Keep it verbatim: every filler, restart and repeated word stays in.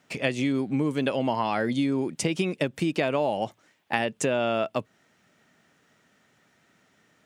as you move into Omaha? Are you taking a peek at all at uh, a